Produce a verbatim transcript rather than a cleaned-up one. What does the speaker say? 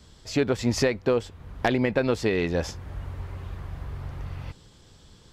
y otros insectos alimentándose de ellas.